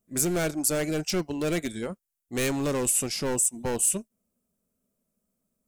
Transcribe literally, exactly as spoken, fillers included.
Bizim verdiğimiz vergilerin çoğu bunlara gidiyor. Memurlar olsun, şu olsun, bu olsun.